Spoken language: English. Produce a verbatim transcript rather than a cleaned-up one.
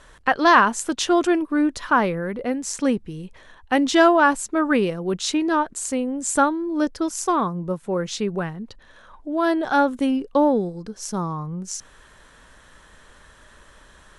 At last the children grew tired and sleepy, and Joe asked Maria would she not sing some little song before she went, one of the old songs.